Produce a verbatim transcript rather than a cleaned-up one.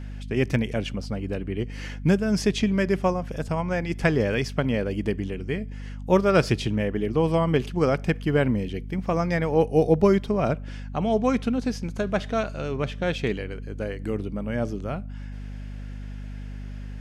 İşte yetenek yarışmasına gider biri. Neden seçilmedi falan. E tamam da yani İtalya'ya da İspanya'ya da gidebilirdi. Orada da seçilmeyebilirdi. O zaman belki bu kadar tepki vermeyecektim falan. Yani o, o, o boyutu var. Ama o boyutun ötesinde tabii başka başka şeyleri de gördüm ben o yazıda.